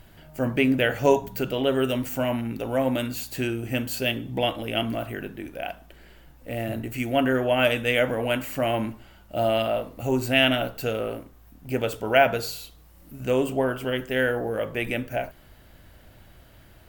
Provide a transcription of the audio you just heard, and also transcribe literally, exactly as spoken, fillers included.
from being their hope to deliver them from the Romans to him saying bluntly, I'm not here to do that. And if you wonder why they ever went from uh, Hosanna to give us Barabbas, those words right there were a big impact.